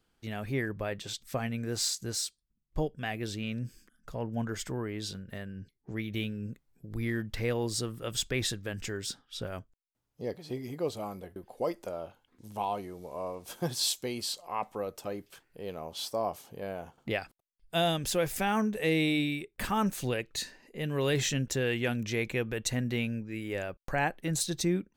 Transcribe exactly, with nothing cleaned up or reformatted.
you know, here by just finding this this pulp magazine called Wonder Stories and, and reading weird tales of, of space adventures. So yeah, because he, he goes on to do quite the volume of space opera type, you know, stuff. Yeah. Yeah. Um, so I found a conflict in relation to young Jacob attending the uh, Pratt Institute